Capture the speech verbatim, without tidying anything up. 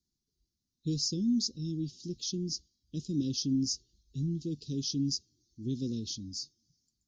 Her songs are reflections, affirmations, invocations, revelations.